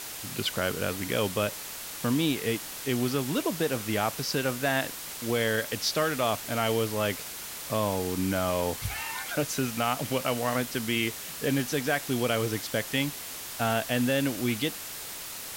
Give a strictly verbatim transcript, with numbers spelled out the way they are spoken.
describe it as we go. But for me, it, it was a little bit of the opposite of that, where it started off and I was like, oh no, this is not what I want it to be. And it's exactly what I was expecting. Uh, and then we get